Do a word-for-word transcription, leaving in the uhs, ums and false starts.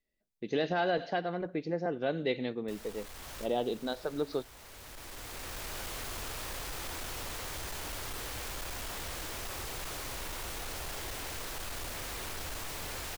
पिछले साल अच्छा था, मतलब पिछले साल रन देखने को मिलते थे। अरे आज इतना सब लोग सोच।